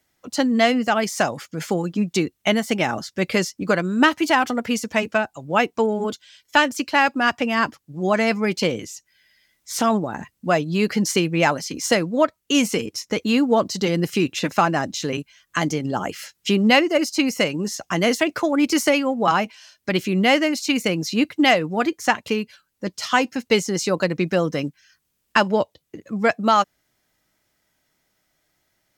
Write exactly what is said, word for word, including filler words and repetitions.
to know thyself before you do anything else, because you've got to map it out on a piece of paper, a whiteboard, fancy cloud mapping app, whatever it is, somewhere where you can see reality. So what is it that you want to do in the future financially and in life? If you know those two things, I know it's very corny to say your why, but if you know those two things, you can know what exactly the type of business you're going to be building and what market